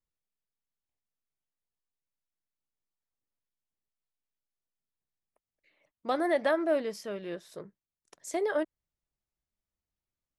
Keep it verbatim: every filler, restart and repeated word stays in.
Bana neden böyle söylüyorsun? Seni ön-